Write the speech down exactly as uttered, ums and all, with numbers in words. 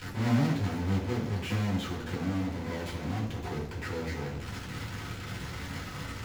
In the meantime, we hope that James would come out and also not to quit the Treasury.